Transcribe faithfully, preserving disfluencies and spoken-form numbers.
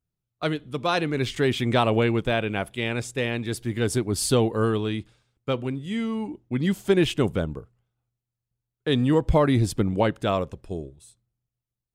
I mean, the Biden administration got away with that in Afghanistan just because it was so early. But when you when you finish November and your party has been wiped out at the polls,